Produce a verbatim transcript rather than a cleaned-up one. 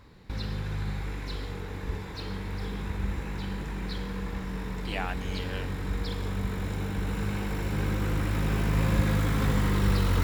يعني